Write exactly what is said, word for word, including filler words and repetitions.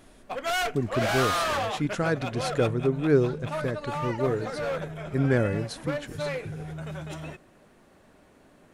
When conversing, she tried to discover the real effect of her words in Marion's features.